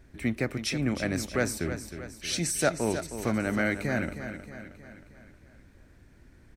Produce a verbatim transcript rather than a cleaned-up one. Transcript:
Between cappuccino and espresso, she settled for an Americano.